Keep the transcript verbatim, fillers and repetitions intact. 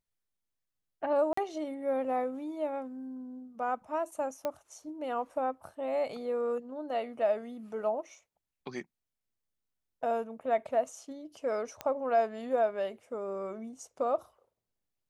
Euh, ouais, j'ai eu euh, la Wii, euh, bah pas à sa sortie, mais un peu après. Et euh, nous, on a eu la Wii blanche. Ok. Euh, donc la classique, euh, je crois qu'on l'avait eu avec euh, Wii Sport.